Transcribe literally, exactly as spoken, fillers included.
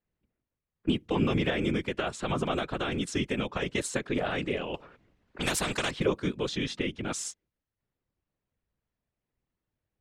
日本の未来に向けたさまざまな課題についての解決策やアイデアを皆さんから広く募集していきます。